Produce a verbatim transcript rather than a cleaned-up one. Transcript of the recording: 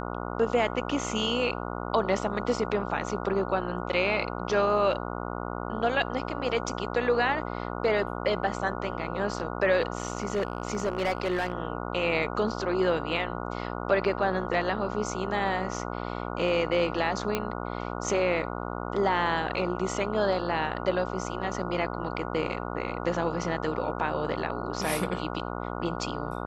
Pues fíjate que sí, honestamente sí es bien fácil, porque cuando entré, yo no, lo- no es que mire chiquito el lugar, pero es bastante engañoso, pero sí se, sí se mira que lo han eh, construido bien, porque cuando entré a las oficinas eh, de Glasswing, se, la, el diseño de la, de la oficina se mira como que de, de, de esas oficinas de Europa o de la U S A, y, y bien, bien chivo.